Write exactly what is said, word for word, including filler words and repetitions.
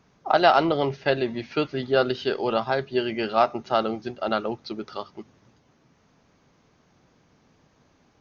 Alle anderen Fälle wie vierteljährliche oder halbjährige Ratenzahlungen sind analog zu betrachten.